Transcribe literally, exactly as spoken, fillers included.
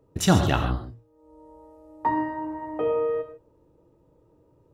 教养。